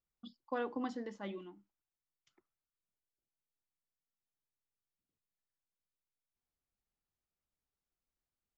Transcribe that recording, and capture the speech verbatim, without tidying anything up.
¿Cuál- ¿Cómo es el desayuno?